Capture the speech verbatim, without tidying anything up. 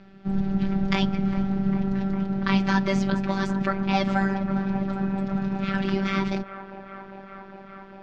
I... I thought this was lost forever. How do you have it?